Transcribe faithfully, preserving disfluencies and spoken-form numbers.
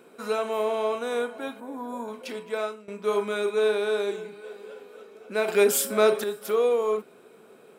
زمانه بگو که گندم ری نه قسمت تو